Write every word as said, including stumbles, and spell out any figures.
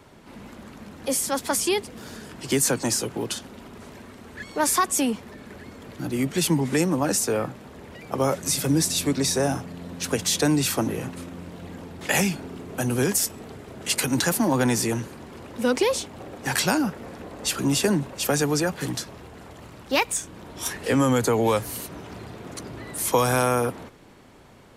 Ist was passiert? Ihr geht's halt nicht so gut. Was hat sie? Na, die üblichen Probleme, weißt du ja. Aber sie vermisst dich wirklich sehr. Spricht ständig von dir. Hey, wenn du willst, ich könnte ein Treffen organisieren. Wirklich? Ja, klar. Ich bring dich hin. Ich weiß ja, wo sie abhängt. Jetzt? Immer mit der Ruhe. Vorher